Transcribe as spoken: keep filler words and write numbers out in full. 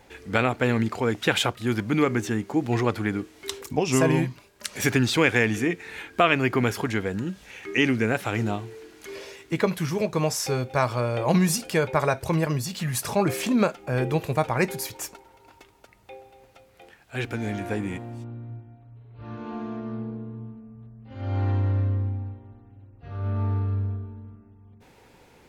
Bernard Payet au micro avec Pierre Charpillios et Benoît Bazzirico. Bonjour à tous les deux. Bonjour. Salut. Cette émission est réalisée par Enrico Mastrogiovanni et Ludana Farina. Et comme toujours, on commence par, euh, en musique par la première musique illustrant le film euh, dont on va parler tout de suite. Ah, j'ai pas donné les détails des...